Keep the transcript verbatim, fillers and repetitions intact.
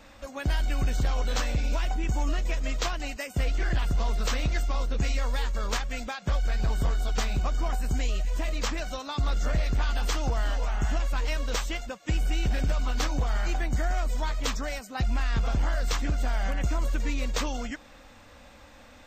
When I do the shoulder lean, white people look at me funny. They say you're not supposed to sing, you're supposed to be a rapper, rapping about dope and no sorts of things. Of course it's me, Teddy Pizzle, I'm a dread connoisseur. Plus I am the shit, the feces and the manure. Even girls rocking dreads like mine, but hers cuter. When it comes to being cool, you're